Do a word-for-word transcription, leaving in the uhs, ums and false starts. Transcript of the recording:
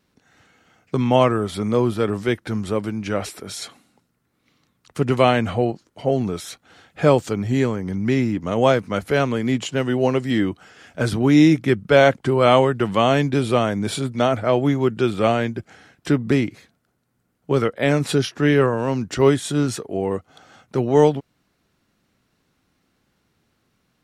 the martyrs and those that are victims of injustice, for divine whole, wholeness, health, and healing in me, my wife, my family, and each and every one of you, as we get back to our divine design. This is not how we were designed to be. Whether ancestry or our own choices or the world